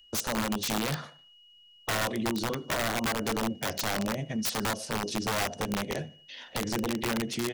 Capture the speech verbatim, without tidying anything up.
इसका होनी चाहिए और यूजर हमारा जो पहचान है इंस्टेड ऑफ चीजें याद करने के, एग्जिबिलिटी होनी चाहिए